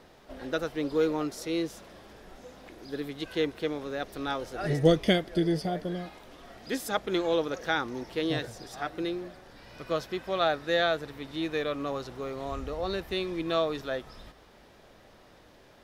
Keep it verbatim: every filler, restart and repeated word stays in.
And that has been going on since the refugee camp came over there up to now. What camp did this happen at? This is happening all over the camp. In Kenya, okay. it's, it's happening because people are there as refugees, they don't know what's going on. The only thing we know is like